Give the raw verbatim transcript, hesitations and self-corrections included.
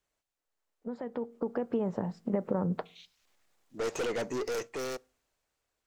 No sé, ¿tú, tú qué piensas de pronto? Bestia, Katy, este